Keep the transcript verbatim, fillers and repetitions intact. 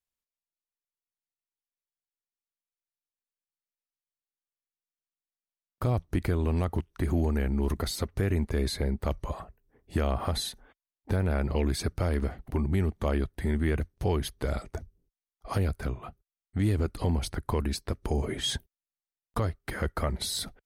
Kaappikello nakutti huoneen nurkassa perinteiseen tapaan. Jaahas, tänään oli se päivä, kun minut aiottiin viedä pois täältä. Ajatella, vievät omasta kodista pois. Kaikkea kanssa,